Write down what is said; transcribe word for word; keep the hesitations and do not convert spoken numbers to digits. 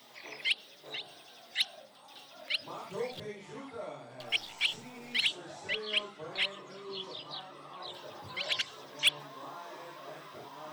Montope Juca has C Ds for sale, brand new, hot off the press, and live at the